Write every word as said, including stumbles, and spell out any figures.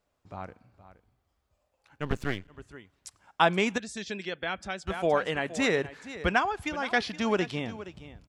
about it. About it. Number three. Number three. I made the decision to get baptized before, baptized and, before I did, and I did, but now I feel like I should, like do, I should do it again.